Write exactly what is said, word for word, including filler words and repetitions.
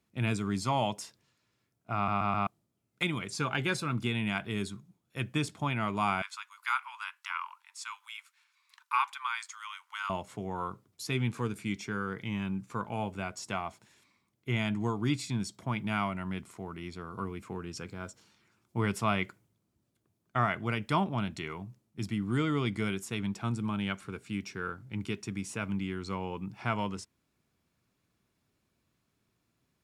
And as a result, uh, anyway, so I guess what I'm getting at is at this point in our lives, like we've got all that down. And so we've optimized really well for saving for the future and for all of that stuff. And we're reaching this point now in our mid forties or early forties, I guess, where it's like, all right, what I don't want to do is be really, really good at saving tons of money up for the future and get to be seventy years old and have all this